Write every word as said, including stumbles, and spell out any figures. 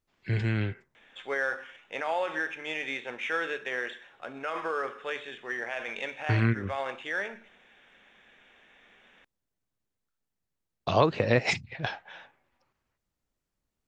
Mm-hmm. Where in all of your communities, I'm sure that there's a number of places where you're having impact mm-hmm. through volunteering. Okay.